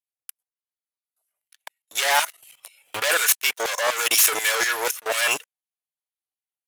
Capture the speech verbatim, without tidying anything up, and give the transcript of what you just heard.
Yeah, better if people are already familiar with one.